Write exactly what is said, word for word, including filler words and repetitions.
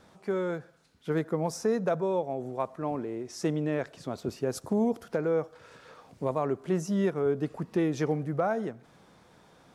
Que je vais commencer d'abord en vous rappelant les séminaires qui sont associés à ce cours. Tout à l'heure, on va avoir le plaisir d'écouter Jérôme Dubail,